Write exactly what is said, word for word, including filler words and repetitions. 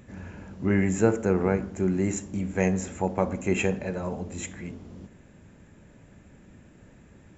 We reserve the right to list events for publication at our discretion.